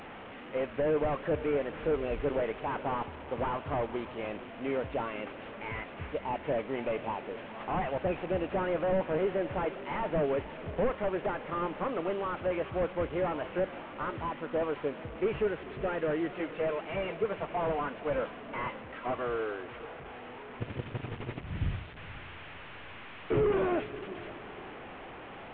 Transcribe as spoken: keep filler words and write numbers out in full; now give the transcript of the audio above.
It very well could be, and it's certainly a good way to cap off the wild card weekend. New York Giants at, at uh, Green Bay Packers. All right, well, thanks again to Johnny Avello for his insights, as always. Sport Covers dot com from the Wynn Las Vegas Sportsbook here on the Strip. I'm Patrick Everson. Be sure to subscribe to our YouTube channel and give us a follow on Twitter at Covers.